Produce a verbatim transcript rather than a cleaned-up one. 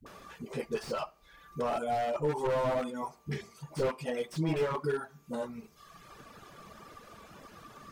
pick this up. But uh, overall, you know, it's okay. It's mediocre. Um,